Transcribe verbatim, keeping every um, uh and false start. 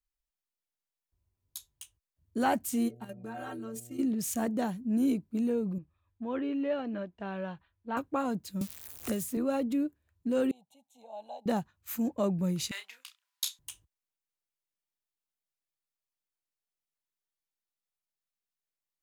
Láti Àgbárá lọ sí Lùsádà ní ìpínlẹ̀ Ògùn, mórí lé ọ̀nà tààrà lápá ọ̀tún, tẹ̀síwájú lórí títí ọlọ́dà fún ọgbọ̀n ìṣẹ́jú.